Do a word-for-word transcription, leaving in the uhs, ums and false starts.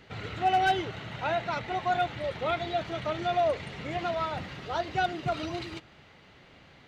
ఉజ్వలమై ఆ యొక్క హక్కుల కొరకు పోరాటం చేస్తున్న తరుణంలో మిగిలిన రాజకీయాలు ఇంకా ముందు